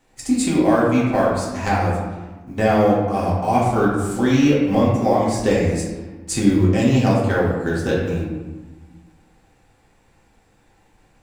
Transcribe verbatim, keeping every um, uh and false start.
sixty-two R V parks have now uh, offered free month-long stays to any healthcare workers that need